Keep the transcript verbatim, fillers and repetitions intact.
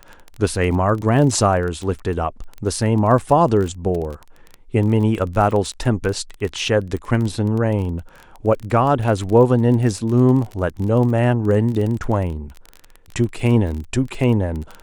The same our grandsires lifted up, the same our fathers bore. In many a battle's tempest it shed the crimson rain. What God has woven in his loom, let no man rend in twain. To Canaan, to Canaan,